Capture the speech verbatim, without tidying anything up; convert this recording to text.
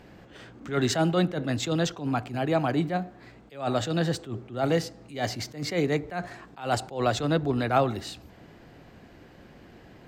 priorizando intervenciones con maquinaria amarilla, evaluaciones estructurales y asistencia directa a las poblaciones vulnerables.